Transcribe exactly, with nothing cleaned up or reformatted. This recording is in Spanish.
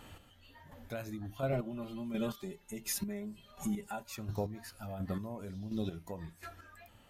Tras dibujar algunos números de X-Men y Action Comics, abandonó el mundo del cómic.